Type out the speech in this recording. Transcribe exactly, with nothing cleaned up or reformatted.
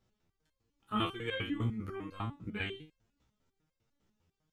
un rue Alioune Blondin, Baye